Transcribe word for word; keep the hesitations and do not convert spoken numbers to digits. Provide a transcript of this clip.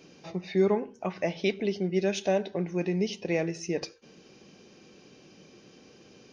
Waffenführung auf erheblichen Widerstand und wurde nicht realisiert.